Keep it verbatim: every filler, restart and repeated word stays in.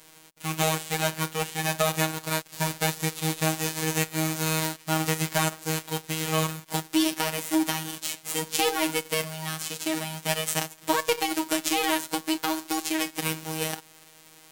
Copiii care sunt aici sunt cei mai determinați și cei mai interesați. Poate pentru că ceilalți copii au tot ce le trebuie.